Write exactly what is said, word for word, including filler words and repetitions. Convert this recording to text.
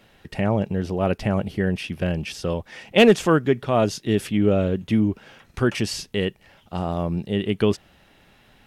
talent, and there's a lot of talent here in Shevenge. So, and it's for a good cause if you uh, do purchase it. Um, it, it goes